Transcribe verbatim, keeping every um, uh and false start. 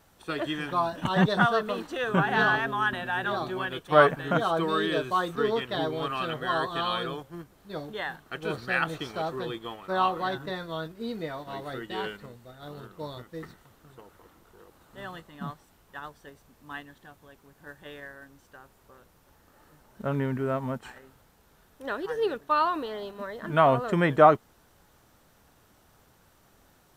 It's like you didn't. I get probably me too. I, yeah. I am on it. I don't yeah. do anything. Right. The yeah, story I mean, is freaking who won on American Idol. You know, yeah. I just masking what's really going on. But I'll write them on email. I'll write back to them, but I won't go on Facebook. The only thing else, I'll say minor stuff like with her hair and stuff, but I don't even do that much. I, no, he doesn't even follow me anymore. No, too many dogs.